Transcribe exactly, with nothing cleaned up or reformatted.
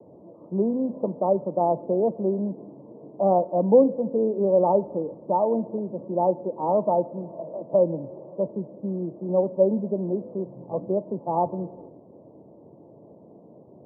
Fliehen zum Teil sogar sehr schlimm. Äh, ermuntern Sie Ihre Leute, schauen Sie, dass die Leute arbeiten können, dass sie die, die notwendigen Mittel auch wirklich haben,